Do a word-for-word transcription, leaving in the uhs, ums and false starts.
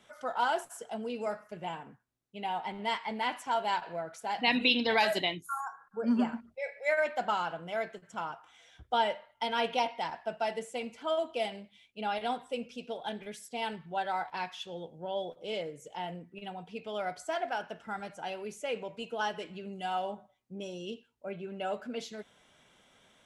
for us and we work for them, you know, and that, and that's how that works. That them being the residents. We're, mm-hmm. Yeah, we're, we're at the bottom, they're at the top. But, and I get that, but by the same token, you know, I don't think people understand what our actual role is. And, you know, when people are upset about the permits, I always say, well, be glad that you know me or you know Commissioner